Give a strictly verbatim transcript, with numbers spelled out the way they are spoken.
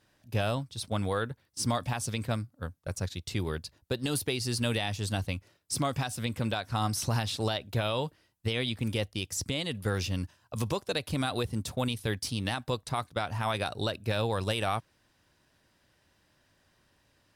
Go, just one word, Smart Passive Income, or that's actually two words, but no spaces, no dashes, nothing. smartpassiveincome.com slash let go. There you can get the expanded version of a book that I came out with in twenty thirteen. That book talked about how I got let go or laid off